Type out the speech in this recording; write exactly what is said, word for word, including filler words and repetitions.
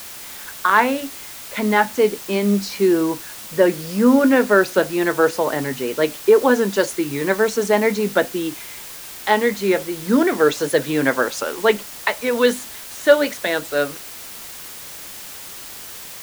I connected into the universe of universal energy. Like, it wasn't just the universe's energy, but the energy of the universes of universes. Like, it was so expansive.